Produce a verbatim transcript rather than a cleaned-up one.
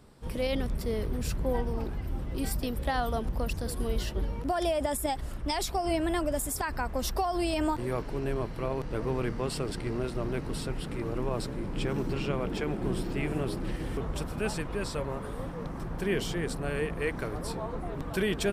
Krenuti u školu istim pravilom kao što smo išli. Bolje je da se ne školujemo nego da se svakako školujemo. Iako nema pravo da govori bosanski, ne znam, neko srpski, hrvatski, čemu država, čemu konstitutivnost. četrdeset pjesama, trideset šest na Ekavici. tri